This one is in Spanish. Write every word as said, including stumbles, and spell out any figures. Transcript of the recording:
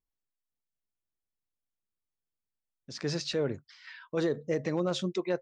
Es que ese es chévere. Oye, eh, tengo un asunto que,